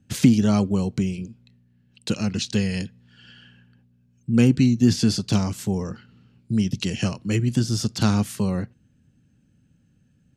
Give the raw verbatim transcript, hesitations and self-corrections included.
feed our well-being, to understand maybe this is a time for me to get help. Maybe this is a time for